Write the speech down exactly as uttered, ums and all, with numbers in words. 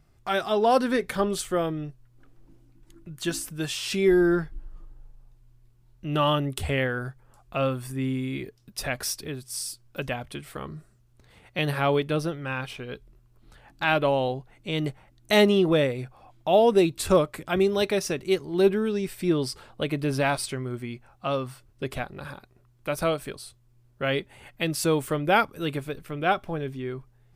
I, a lot of it comes from just the sheer non-care of the text it's adapted from, and how it doesn't match it at all in any way. All they took, I mean, like I said, it literally feels like a disaster movie of The Cat in the Hat. That's how it feels, right? And so from that, like if it, from that point of view,